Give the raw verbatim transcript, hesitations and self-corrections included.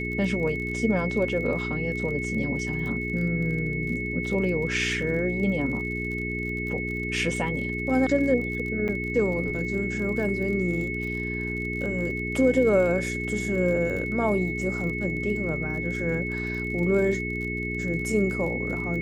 但是我基本上做这个行业做了几年，我想想，嗯，我做了有十一年了，不，十三年。哇，那真的是久了，就是我感觉你，呃，做这个就是贸易已经很稳定了吧？就是无论是进口，然后